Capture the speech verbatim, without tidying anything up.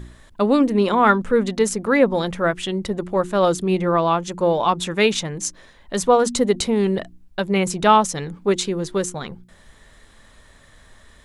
A wound in the arm proved a disagreeable interruption to the poor fellow's meteorological observations, as well as to the tune of Nancy Dawson, which he was whistling.